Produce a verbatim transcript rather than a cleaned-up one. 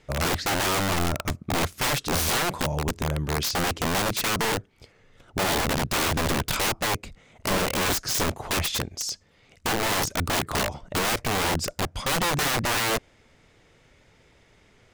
Oh, actually, now I'm, uh, my first Zoom call with the members, so we can meet each other. We're able to dive into a topic and ask some questions. It was a great call, and afterwards, I pondered the idea